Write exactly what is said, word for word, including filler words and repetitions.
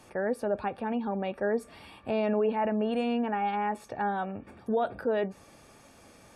So the Pike County Homemakers, and we had a meeting, and I asked um, what could